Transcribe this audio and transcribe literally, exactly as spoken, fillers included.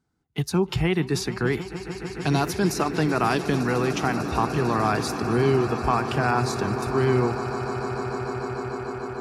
It's okay to disagree. And that's been something that I've been really trying to popularize through the podcast and through